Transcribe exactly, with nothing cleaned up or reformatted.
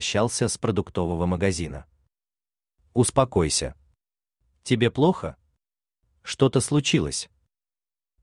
возвращался с продуктового магазина. «Успокойся. Тебе плохо? Что-то случилось?»